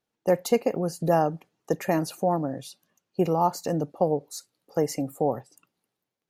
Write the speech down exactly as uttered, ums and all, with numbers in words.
Their ticket was dubbed the Transformers; he lost in the polls, placing fourth.